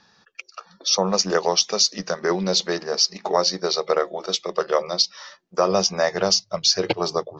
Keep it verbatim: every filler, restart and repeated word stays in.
Són les llagostes i també unes belles i quasi desaparegudes papallones d'ales negres amb cercles de color.